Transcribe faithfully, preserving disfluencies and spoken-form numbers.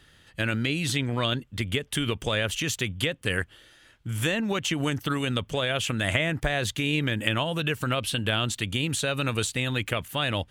an amazing run to get to the playoffs, just to get there. Then what you went through in the playoffs from the hand pass game and, and all the different ups and downs to game seven of a Stanley Cup final.